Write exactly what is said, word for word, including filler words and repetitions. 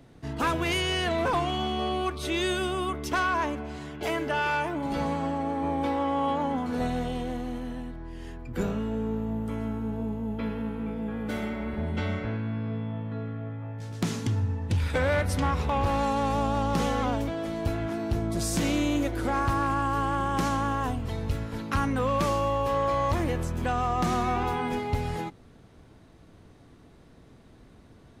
I will hold you tight, and I won't let go. It hurts my heart to see you cry. I know it's dark.